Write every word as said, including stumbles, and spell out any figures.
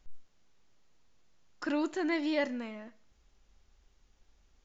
круто наверное